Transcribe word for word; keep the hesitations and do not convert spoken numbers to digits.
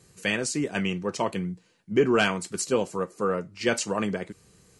fantasy. I mean, we're talking mid-rounds, but still for a, for a Jets running back